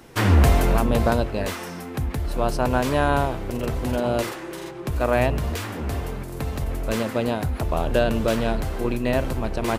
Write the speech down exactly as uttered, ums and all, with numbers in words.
Ramai banget guys, suasananya bener-bener keren, banyak-banyak apa dan banyak kuliner macam-macam.